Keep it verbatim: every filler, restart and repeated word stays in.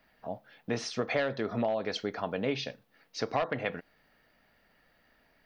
This is repaired through homologous recombination. So PARP inhibitors